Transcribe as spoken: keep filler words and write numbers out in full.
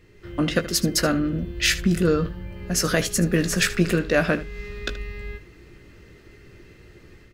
Und ich habe das mit so einem Spiegel, also rechts im Bild ist ein Spiegel, der halt